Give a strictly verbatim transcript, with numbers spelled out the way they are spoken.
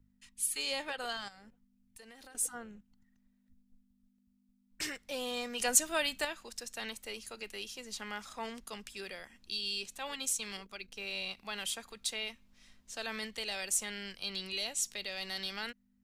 Sí, es verdad. Tenés razón. Eh, mi canción favorita justo está en este disco que te dije, se llama Home Computer. Y está buenísimo porque, bueno, yo escuché solamente la versión en inglés, pero en alemán